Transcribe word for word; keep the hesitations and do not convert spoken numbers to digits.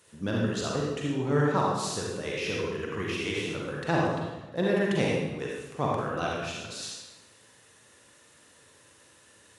members of it to her house if they showed an appreciation of her talent and entertained with proper lavishness.